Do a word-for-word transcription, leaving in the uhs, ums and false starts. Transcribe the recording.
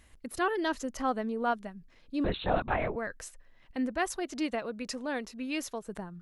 It's not enough to tell them you love them. You must show it by your works. And the best way to do that would be to learn to be useful to them.